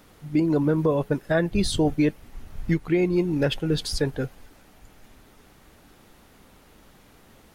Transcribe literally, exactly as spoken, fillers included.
being a member of an anti-Soviet Ukrainian nationalist center.